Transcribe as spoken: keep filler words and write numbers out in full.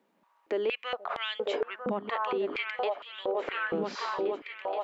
The Labour crunch reportedly did it no favours.